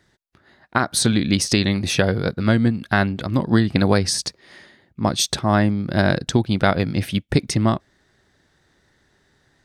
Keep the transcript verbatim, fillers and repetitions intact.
absolutely stealing the show at the moment, and I'm not really going to waste much time uh, talking about him. If you picked him up,